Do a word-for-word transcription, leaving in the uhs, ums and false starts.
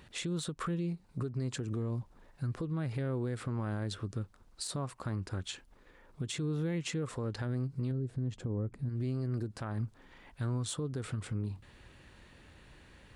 She was a pretty, good-natured girl, and pulled my hair away from my eyes with a soft, kind touch. But she was very cheerful at having nearly finished her work and being in good time, and was so different from me.